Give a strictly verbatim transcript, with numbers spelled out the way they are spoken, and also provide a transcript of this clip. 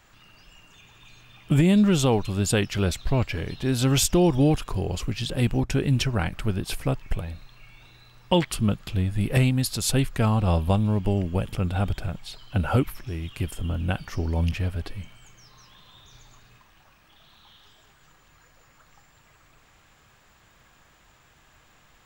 The end result of this H L S project is a restored watercourse which is able to interact with its floodplain. Ultimately, the aim is to safeguard our vulnerable wetland habitats and hopefully give them a natural longevity.